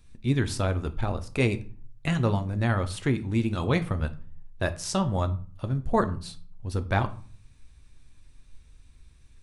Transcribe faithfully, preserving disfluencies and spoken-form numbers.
either side of the palace gate and along the narrow street leading away from it, that someone of importance was about